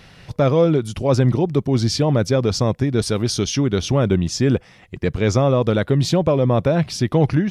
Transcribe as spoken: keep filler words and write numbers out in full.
porte-parole du troisième groupe d'opposition en matière de santé, de services sociaux et de soins à domicile, était présent lors de la commission parlementaire qui s'est conclue